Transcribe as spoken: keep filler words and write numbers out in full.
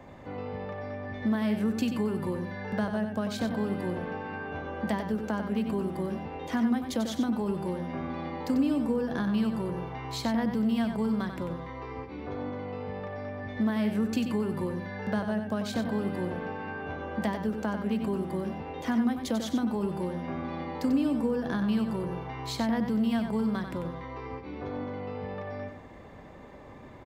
মায়ের রুটি গোল গোল, বাবার পয়সা গোল গোল, দাদুর পাগড়ি গোল গোল, ঠাম্মার চশমা গোল গোল, তুমিও গোল আমিও গোল, সারা দুনিয়া গোল মাটোল। মায়ের রুটি গোল গোল, বাবার পয়সা গোল গোল, দাদুর পাগড়ি গোল গোল, ঠাম্মার চশমা গোল গোল, তুমিও গোল আমিও গোল, সারা দুনিয়া গোল মাটোল।